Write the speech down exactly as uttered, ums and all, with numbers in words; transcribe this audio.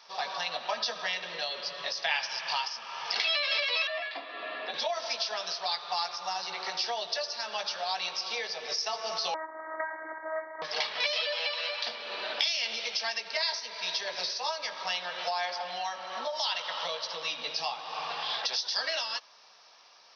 by playing a bunch of random notes as fast as possible. The door feature on this rock box allows you to control just how much your audience hears of the self-absorbed performance. And you can try the gassing feature if the song you're playing requires a more melodic approach to lead guitar. Just turn it on.